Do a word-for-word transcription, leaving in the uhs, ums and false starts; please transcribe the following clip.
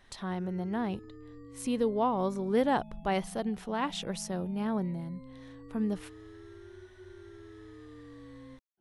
time in the night, see the walls lit up by a sudden flash or so now and then from the